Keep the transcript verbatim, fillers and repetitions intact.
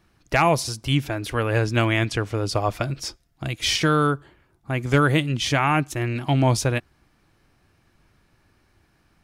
Dallas's defense really has no answer for this offense. Like, sure, like they're hitting shots and almost at it.